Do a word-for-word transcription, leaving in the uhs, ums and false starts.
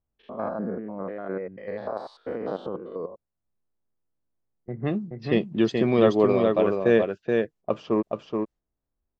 Esas, eso todo. Uh-huh, uh-huh. Sí, yo estoy sí, muy de acuerdo, muy de acuerdo, me parece, parece absoluto, absoluto.